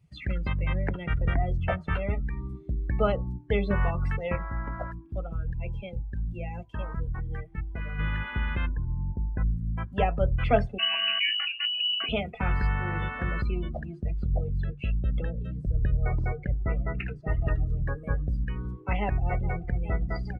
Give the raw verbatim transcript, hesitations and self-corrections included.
transparent, and I put it as transparent, but there's a box there. Hold on, I can't, yeah, I can't go through there. Hold on. Yeah, but trust me, you can't pass through unless you use exploits, which don't use them or else you'll get banned, because I have admin commands. I have admin commands